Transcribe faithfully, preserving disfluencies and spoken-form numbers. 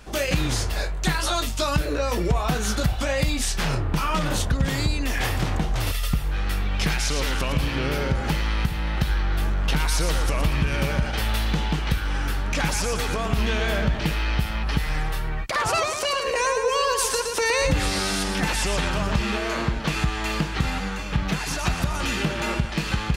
Bass, Dazzle Thunder was the face on the screen. Castle Thunder, Castle Thunder, Castle Thunder, Castle Thunder was the face. Castle Thunder, Castle Thunder,